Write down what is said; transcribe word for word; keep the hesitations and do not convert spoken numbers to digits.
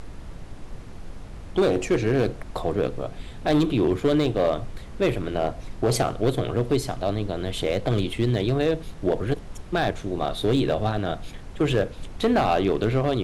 对，确实是口水歌。哎，你比如说那个，为什么呢？我想，我总是会想到那个那谁邓丽君的，因为我不是卖出嘛，所以的话呢，就是真的啊，有的时候你